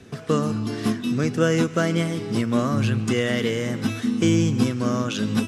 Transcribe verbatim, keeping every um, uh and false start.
Мы твою понять не можем теорему и не можем